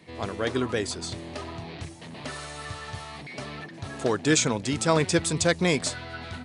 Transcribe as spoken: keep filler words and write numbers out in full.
on a regular basis. For additional detailing tips and techniques,